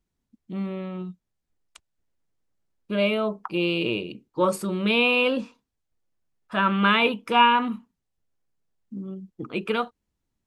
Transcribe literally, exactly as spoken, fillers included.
Mm, creo que Cozumel, Jamaica, mm, y creo